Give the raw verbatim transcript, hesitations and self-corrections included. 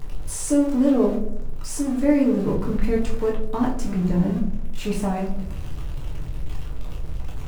So little, so very little compared to what ought to be done, she sighed.